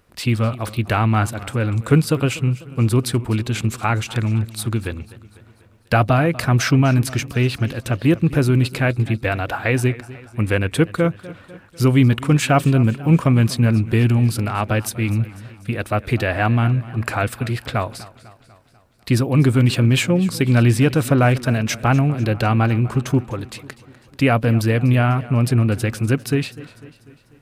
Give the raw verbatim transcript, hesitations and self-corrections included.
tiefer auf die damals aktuellen künstlerischen und soziopolitischen Fragestellungen zu gewinnen. Dabei kam Schumann ins Gespräch mit etablierten Persönlichkeiten wie Bernhard Heisig und Werner Tübke sowie mit Kunstschaffenden mit unkonventionellen Bildungs- und Arbeitswegen wie etwa Peter Herrmann und Karl Friedrich Klaus. Diese ungewöhnliche Mischung signalisierte vielleicht eine Entspannung in der damaligen Kulturpolitik, die aber im selben Jahr neunzehnhundertsechsundsiebzig